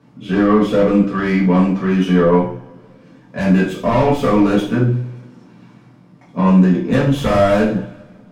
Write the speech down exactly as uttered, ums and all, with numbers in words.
zero seven three one three zero, and it's also listed on the inside